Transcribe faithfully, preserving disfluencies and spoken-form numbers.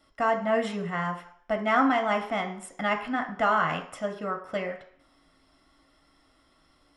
God knows you have, but now my life ends, and I cannot die till you are cleared.